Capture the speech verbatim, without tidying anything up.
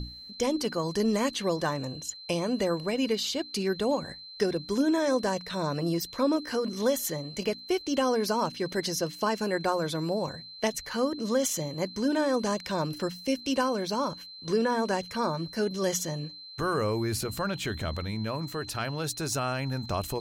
Dentigold and natural diamonds. And they're ready to ship to your door. Go to Blue Nile dot com and use promo code LISTEN to get fifty dollars off your purchase of five hundred dollars or more. That's code LISTEN at Blue Nile dot com for fifty dollars off. Blue Nile dot com, code LISTEN. Burrow is a furniture company known for timeless design and thoughtful